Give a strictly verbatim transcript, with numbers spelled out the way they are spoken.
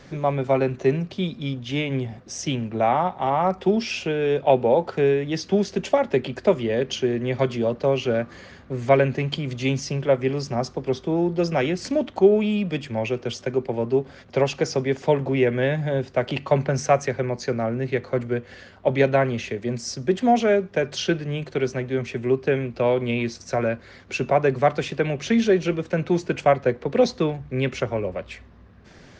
mamy walentynki i dzień singla, a tuż obok jest tłusty czwartek i kto wie, czy nie chodzi o to, że w walentynki i w dzień singla wielu z nas po prostu doznaje smutku i być może też z tego powodu troszkę sobie folgujemy w takich kompensacjach emocjonalnych, jak choćby obiadanie się. Więc być może te trzy dni, które znajdują się w lutym, to nie jest wcale przypadek. Warto się temu przyjrzeć, żeby w ten tłusty czwartek po prostu nie przeholować.